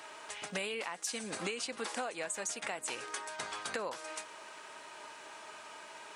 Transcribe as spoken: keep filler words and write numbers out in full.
매일 아침 네 시부터 여섯 시까지 또